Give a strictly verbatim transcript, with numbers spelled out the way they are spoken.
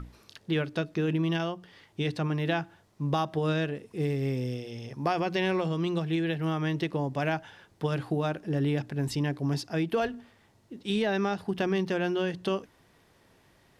Libertad quedó eliminado y de esta manera va a poder, eh, va, va a tener los domingos libres nuevamente como para poder jugar la Liga Esperanzina como es habitual. Y además, justamente hablando de esto,